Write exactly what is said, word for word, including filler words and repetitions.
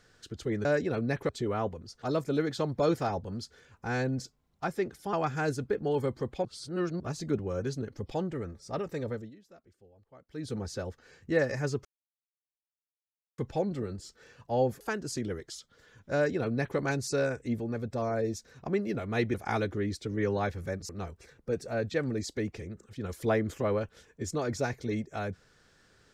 between the, uh, you know, Necro two albums. I love the lyrics on both albums, and I think Firepower has a bit more of a preponderance. That's a good word, isn't it? Preponderance. I don't think I've ever used that before. I'm quite pleased with myself. Yeah, it has a preponderance of fantasy lyrics. Uh, you know, Necromancer, Evil Never Dies. I mean, you know, maybe of allegories to real life events. No, but uh, generally speaking, you know, Flamethrower. It's not exactly. Uh,